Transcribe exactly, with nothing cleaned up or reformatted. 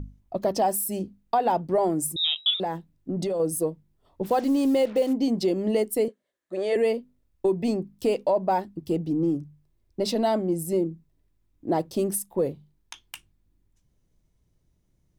ọkachasị ọla bronze na ọla ndị ọzọ. Ụfọdụ n'ime ebe ndị njem nleta gụnyere Obi nke Ọba nke Benin, National Museum na King Square.